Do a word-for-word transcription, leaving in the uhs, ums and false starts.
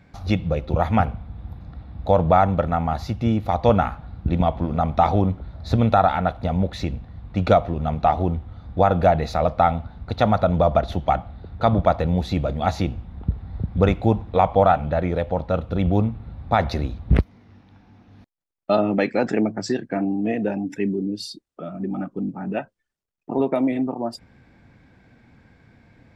Masjid Baitur Rahman. Korban bernama Siti Fatona, lima puluh enam tahun, sementara anaknya Muksin, tiga puluh enam tahun, warga Desa Letang, Kecamatan Babat Supat, Kabupaten Musi Banyu Asin. Berikut laporan dari reporter Tribun, Fajri. Uh, baiklah, terima kasih rekan Me dan Tribun News uh, dimanapun berada. Perlu kami informasi.